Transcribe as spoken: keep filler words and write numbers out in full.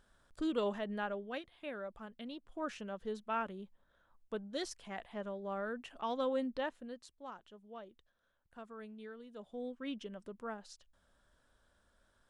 Pluto had not a white hair upon any portion of his body, but this cat had a large, although indefinite, splotch of white, covering nearly the whole region of the breast.